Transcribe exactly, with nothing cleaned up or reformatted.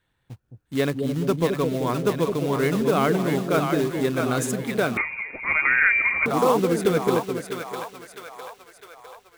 எனக்கு இந்த பக்கமும் அந்த பக்கமும் ரெண்டு ஆளுங்க உட்கார்ந்து என்ன நசுக்கிட்டாங்க. விட்டு வைக்கல.